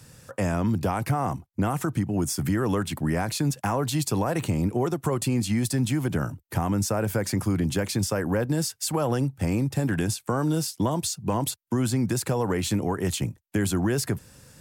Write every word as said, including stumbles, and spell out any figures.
M dot com. Not for people with severe allergic reactions, allergies to lidocaine, or the proteins used in Juvederm. Common side effects include injection site redness, swelling, pain, tenderness, firmness, lumps, bumps, bruising, discoloration, or itching. There's a risk of